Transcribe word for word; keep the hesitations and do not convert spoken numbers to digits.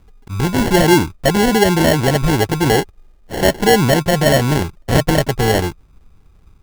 British వారు పదిహేడు వందల ఎనభై ఒకటిలో సత్రే మెల్తా దళాన్ని రచలేకపోయారు.